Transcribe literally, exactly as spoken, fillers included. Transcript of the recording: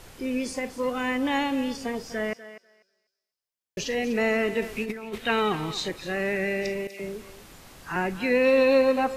Tu sais, pour un ami sincère, j'aimais depuis longtemps en secret. Adieu la